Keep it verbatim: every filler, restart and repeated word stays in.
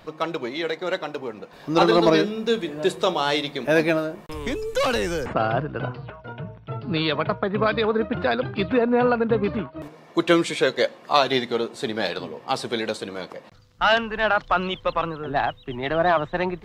കണ്ടുപോയി, ഈ ഇടയ്ക്ക് വരെ കണ്ടുപോയിട്ടുണ്ട്. എന്ത് വ്യത്യസ്തമായിരിക്കും? എന്താണ് ഇത്? നീ എവിടെ പരിപാടി അവതരിപ്പിച്ചാലും ഇത് തന്നെയാണല്ലോ നിന്റെ വിധി. കുറ്റവും ശിക്ഷയൊക്കെ ആ രീതിക്ക് ഒരു സിനിമയായിരുന്നുള്ളൂ, ആസിഫ് അലിയുടെ സിനിമയൊക്കെ. അതെന്തിനാടാ പന്നി ഇപ്പൊ പറഞ്ഞതല്ല, പിന്നീട് വരെ അവസരം കിട്ടി.